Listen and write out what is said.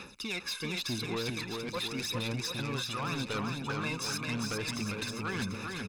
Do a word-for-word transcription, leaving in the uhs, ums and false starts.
T X finished his work, washed his hands, and was drying them when Mance came bursting into the room.